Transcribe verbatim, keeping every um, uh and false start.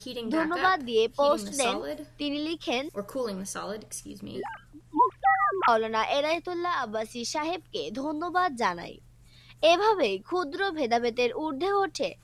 ধন্যবাদ দিয়ে পোস্ট দেন। তিনি লিখেন মাওলানা এনায়েতুল্লাহ আব্বাসী সাহেবকে ধন্যবাদ জানাই। এভাবেই ক্ষুদ্র ভেদাভেদের ঊর্ধ্বে ওঠে